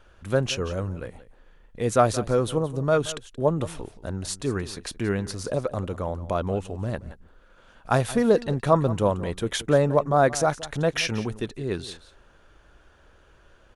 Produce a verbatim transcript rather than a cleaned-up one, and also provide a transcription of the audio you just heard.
Adventure only. It's, I suppose, one of the most wonderful and mysterious experiences ever undergone by mortal men. I feel it incumbent on me to explain what my exact connection with it is.